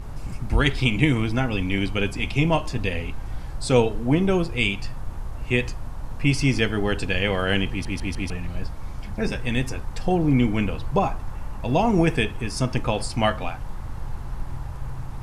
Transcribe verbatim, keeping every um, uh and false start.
breaking news, not really news, but it's, it came out today. So Windows eight hit P Cs everywhere today, or any P C, P C, anyways. A, and it's a totally new Windows. But along with it is something called SmartGlass.